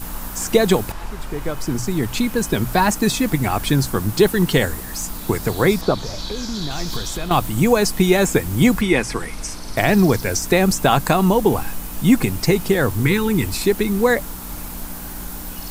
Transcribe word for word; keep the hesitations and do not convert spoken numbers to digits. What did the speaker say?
Schedule package pickups and see your cheapest and fastest shipping options from different carriers, with the rates up to eighty-nine percent off U S P S and U P S rates. And with the Stamps dot com mobile app, you can take care of mailing and shipping where